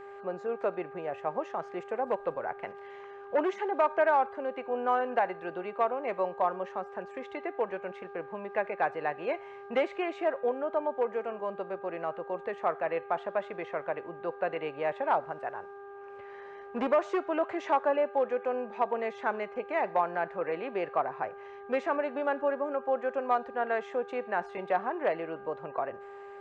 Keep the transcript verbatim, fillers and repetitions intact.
মনজুর কবির ভূঁইয়া সহ সংশ্লিষ্টরা বক্তব্য রাখেন। অনুষ্ঠানে বক্তারা অর্থনৈতিক উন্নয়ন, দারিদ্র্য দূরীকরণ এবং কর্মসংস্থান সৃষ্টিতে পর্যটন শিল্পের ভূমিকাকে কাজে লাগিয়ে দেশকে এশিয়ার অন্যতম পর্যটন গন্তব্যে পরিণত করতে সরকারের পাশাপাশি বেসরকারি উদ্যোক্তাদের এগিয়ে আসার আহ্বান জানান। দিবসটি উপলক্ষে সকালে পর্যটন ভবনের সামনে থেকে এক বর্ণাঢ্য র্যালি বের করা হয়। বেসামরিক বিমান পরিবহন ও পর্যটন মন্ত্রণালয়ের সচিব নাসরিন জাহান র্যালির উদ্বোধন করেন।